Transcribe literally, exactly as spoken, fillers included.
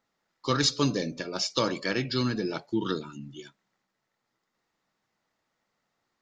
Corrispondente alla storica regione della Curlandia.